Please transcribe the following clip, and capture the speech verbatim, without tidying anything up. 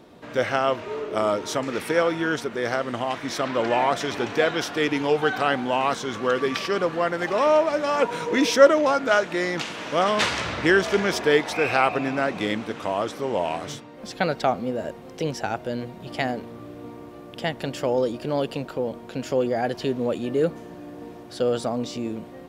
To have uh, some of the failures that they have in hockey, some of the losses, the devastating overtime losses where they should have won and they go, oh my God, we should have won that game. Well, here's the mistakes that happened in that game to cause the loss. It's kind of taught me that things happen. You can't, can't control it. You can only control, control your attitude and what you do. So as long as you